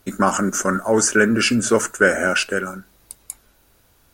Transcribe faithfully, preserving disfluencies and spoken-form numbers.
Die machen von ausländischen Softwareherstellern.